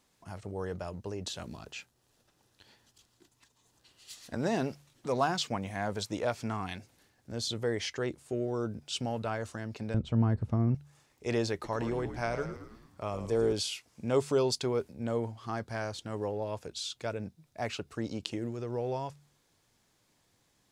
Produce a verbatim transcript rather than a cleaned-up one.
have to worry about bleed so much. And then the last one you have is the F nine. And this is a very straightforward small diaphragm condenser microphone. It is a cardioid pattern. Uh, there is no frills to it, no high pass, no roll off. It's got an actually pre-E Q'd with a roll off.